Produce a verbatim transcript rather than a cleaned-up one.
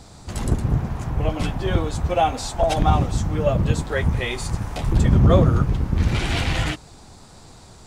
What I'm going to do is put on a small amount of squeal out disc brake paste to the rotor.